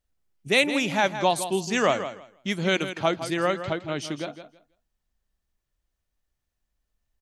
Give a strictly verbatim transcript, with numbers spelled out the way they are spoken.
Then we have Gospel Zero. You've heard of Coke Zero, Coke no sugar.